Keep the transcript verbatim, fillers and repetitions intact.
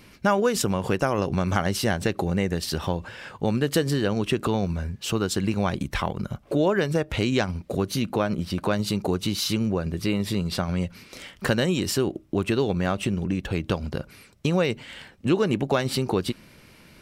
那为什么回到了我们马来西亚在国内的时候，我们的政治人物却跟我们说的是另外一套呢？国人在培养国际观以及关心国际新闻的这件事情上面，可能也是我觉得我们要去努力推动的。因为如果你不关心国际